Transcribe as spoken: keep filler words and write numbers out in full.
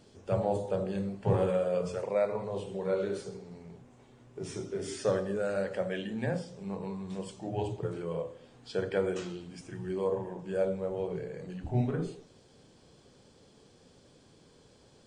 Estamos también por cerrar unos murales en es, es Avenida Camelinas, unos cubos previo cerca del distribuidor vial nuevo de Mil Cumbres.